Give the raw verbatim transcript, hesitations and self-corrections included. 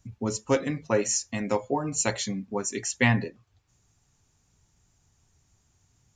was put in place and the horn section was expanded.